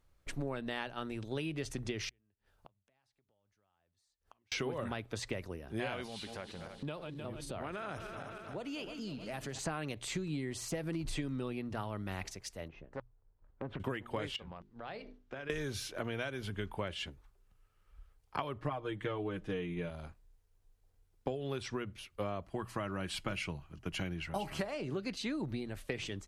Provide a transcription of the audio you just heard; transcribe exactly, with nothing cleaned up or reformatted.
Much more on that on the latest edition of Basketball Drives. Sure. With Mike Bisceglia. Yeah, we won't be touching that. No, uh, no, sorry. Why not? What do you eat after signing a two-year, seventy-two million dollars max extension? That's a great question. Right? That is, I mean, that is a good question. I would probably go with a uh, boneless ribs, uh, pork fried rice special at the Chinese restaurant. Okay, look at you being efficient.